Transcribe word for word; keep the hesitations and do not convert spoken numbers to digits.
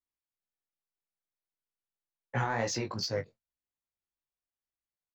हाँ ऐसे ही कुछ है।